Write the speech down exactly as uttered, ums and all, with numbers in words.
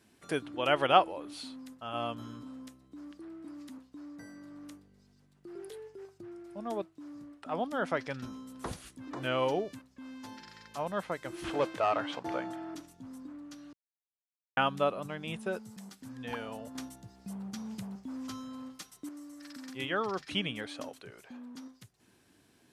did whatever that was. Um, I wonder what. I wonder if I can. No. I wonder if I can flip that or something. Jam that underneath it? No. Yeah, you're repeating yourself, dude.